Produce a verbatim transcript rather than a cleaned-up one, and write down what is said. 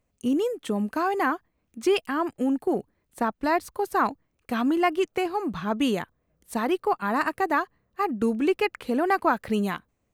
ᱤᱧᱤᱧ ᱪᱚᱢᱠᱟᱣ ᱮᱱᱟ ᱡᱮ ᱟᱢ ᱩᱱᱠᱩ ᱥᱟᱯᱞᱟᱭᱟᱨᱥ ᱠᱚ ᱥᱟᱶ ᱠᱟᱹᱢᱤ ᱞᱟᱹᱜᱤᱫ ᱛᱮᱦᱚᱸᱢ ᱵᱷᱟᱹᱵᱤᱭᱟ ᱾ ᱥᱟᱹᱨᱤ ᱠᱚ ᱟᱲᱟᱜ ᱟᱠᱟᱫᱟ ᱟᱨ ᱰᱩᱯᱞᱤᱠᱮᱴ ᱠᱷᱮᱞᱳᱱᱟ ᱠᱚ ᱟᱹᱠᱷᱨᱤᱧᱟ ᱾